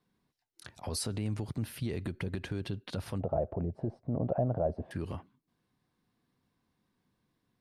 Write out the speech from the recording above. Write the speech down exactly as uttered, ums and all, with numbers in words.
Außerdem wurden vier Ägypter getötet, davon drei Polizisten und ein Reiseführer.